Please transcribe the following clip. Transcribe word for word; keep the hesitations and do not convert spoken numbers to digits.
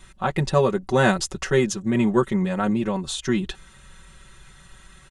I can tell at a glance the trades of many working men I meet on the street.